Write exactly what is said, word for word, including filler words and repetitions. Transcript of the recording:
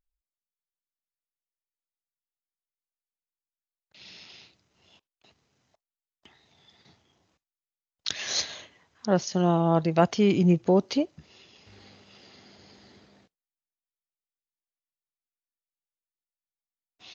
Allora, sono arrivati i nipoti.